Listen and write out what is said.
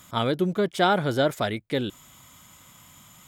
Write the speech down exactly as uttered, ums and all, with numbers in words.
हांवें तुमकां चार हजार फारीक केल्ले.